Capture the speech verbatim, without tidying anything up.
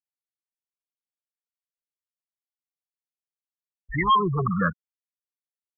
Fuel injected.